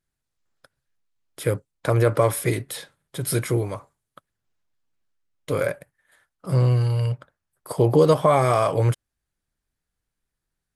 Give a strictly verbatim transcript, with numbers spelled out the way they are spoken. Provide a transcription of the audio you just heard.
就他们叫 buffet，就自助嘛。对，嗯，火锅的话，我们